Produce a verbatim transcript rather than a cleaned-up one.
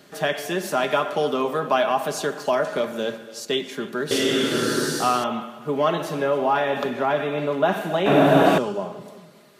Texas, I got pulled over by Officer Clark of the state troopers, um, who wanted to know why I'd been driving in the left lane for so long.